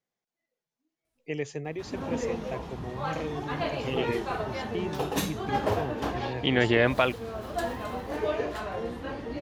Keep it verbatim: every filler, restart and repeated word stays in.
El escenario se presenta como una reunión casual entre Justino y Tritón en el Y nos lleven pa'l...